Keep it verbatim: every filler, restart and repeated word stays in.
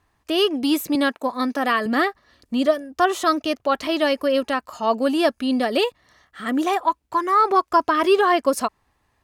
प्रत्येक बिस मिनटको अन्तरालमा निरन्तर सङ्केत पठाइरहेको एउटा खगोलीय पिण्डले हामीलाई अक्क न बक्क पारिरहेको छ।